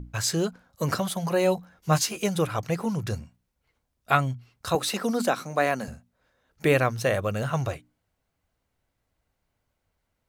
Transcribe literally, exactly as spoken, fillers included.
दासो ओंखाम संग्रायाव मासे एन्जर हाबनायखौ नुदों। आं खावसेखौनो जाखांबायानो, बेराम जायाबानो हामबाय।